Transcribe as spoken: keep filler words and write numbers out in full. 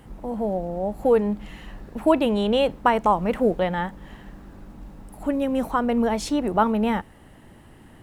โอ้โหคุณพูดอย่างนี้นี่ไปต่อไม่ถูกเลยนะคุณยังมีความเป็นมืออาชีพอยู่บ้างไหมเนี่ย